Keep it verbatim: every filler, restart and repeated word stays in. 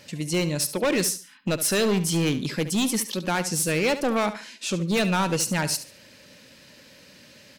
ведение сторис на целый день и ходить и страдать из-за этого, что мне надо снять